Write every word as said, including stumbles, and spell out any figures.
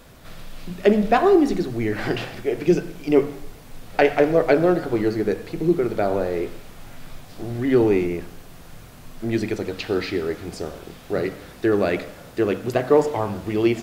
I mean, ballet music is weird because, you know, I, I, lear I learned a couple years ago that people who go to the ballet really, music is like a tertiary concern, right? They're like, they're like, was that girl's arm really